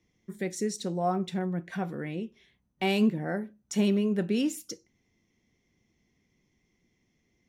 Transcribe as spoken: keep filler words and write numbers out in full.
fixes to long-term recovery, anger, taming the beast,